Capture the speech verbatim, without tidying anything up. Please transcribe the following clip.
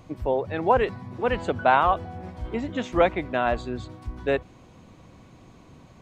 And what it what it's about is it just recognizes that